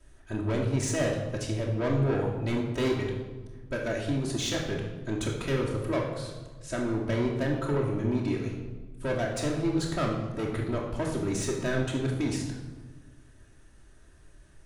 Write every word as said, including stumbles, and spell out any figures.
And when he said that he had one more named David, but that he was a shepherd and took care of the flocks, Samuel bade them call him immediately, for that till he was come they could not possibly sit down to the feast.